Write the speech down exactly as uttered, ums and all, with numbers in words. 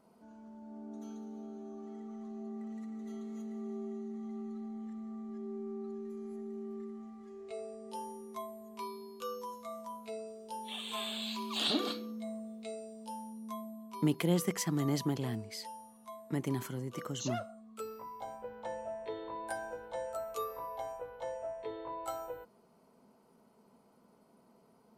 Μικρές δεξαμενές μελάνης με την Αφροδίτη Κοσμά.